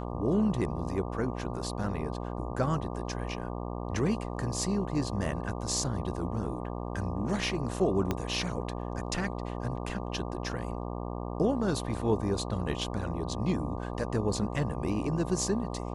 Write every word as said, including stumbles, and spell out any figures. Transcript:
warned him of the approach of the Spaniards who guarded the treasure, Drake concealed his men at the side of the road and, rushing forward with a shout, attacked and captured the train, almost before the astonished Spaniards knew that there was an enemy in the vicinity.